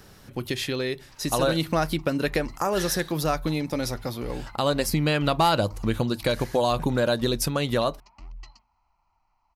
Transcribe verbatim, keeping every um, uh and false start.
potěšili, sice ale... do nich mlátí pendrekem, ale zase jako v zákoně jim to nezakazujou. Ale nesmíme jim nabádat, abychom teďka jako Polákům neradili, co mají dělat.